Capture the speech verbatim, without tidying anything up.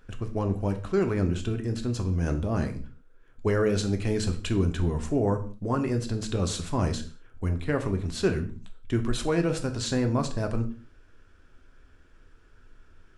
with one quite clearly understood instance of a man dying, whereas in the case of two and two are four, one instance does suffice, when carefully considered, to persuade us that the same must happen